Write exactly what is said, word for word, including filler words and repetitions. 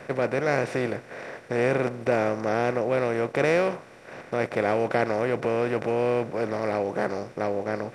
que pateen las axilas. Verdad, mano. Bueno, yo creo. No, es que la boca no, yo puedo, yo puedo. Pues no, la boca no, la boca no.